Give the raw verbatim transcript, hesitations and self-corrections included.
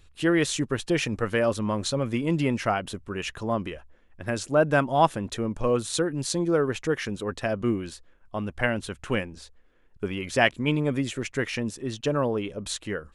Curious superstition prevails among some of the Indian tribes of British Columbia, and has led them often to impose certain singular restrictions or taboos on the parents of twins, though the exact meaning of these restrictions is generally obscure.